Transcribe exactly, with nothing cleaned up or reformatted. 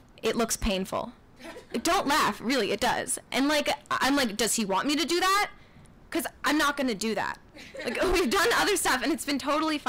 it looks painful. Don't laugh, really, it does. And like, I'm like, does he want me to do that? Because I'm not going to do that. Like, we've done other stuff and it's been totally fine.